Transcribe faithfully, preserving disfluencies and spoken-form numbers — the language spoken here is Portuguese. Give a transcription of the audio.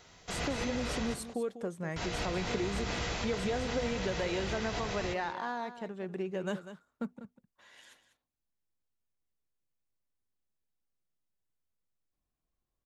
que eu vi nos filmes curtas, né? Que eles estavam em crise. E eu vi as brigas, daí eu já me apavorei. Ah, quero ver briga, não.